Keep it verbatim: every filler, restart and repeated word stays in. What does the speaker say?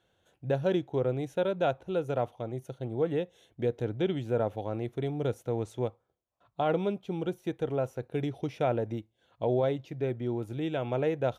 د هرې کورنۍ سره د اتلس زره افغانۍ څخه نیولې بیا تر درویشت زره افغانۍ پورې مرسته وسوه. اړمن چې مرستې ترلاسه کړي خوشحاله دي او وایي چې د بېوزلۍ له امله یې د